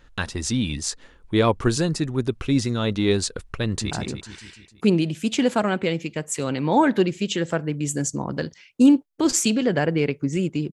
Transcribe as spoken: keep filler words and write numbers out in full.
At his ease, we are presented with the pleasing ideas of plenty. Quindi difficile fare una pianificazione, molto difficile fare dei business model, impossibile dare dei requisiti.